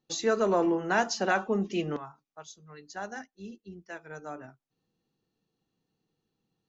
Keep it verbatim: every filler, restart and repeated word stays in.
L'avaluació de l'alumnat serà contínua, personalitzada i integradora.